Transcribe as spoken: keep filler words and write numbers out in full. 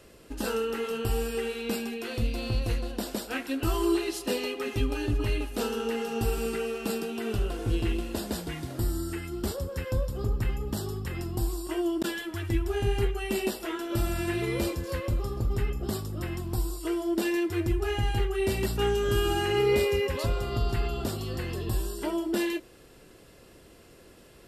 I can only stay with you when we fight. Oh man, with you when we fight. Oh man, with you when we fight. Oh man.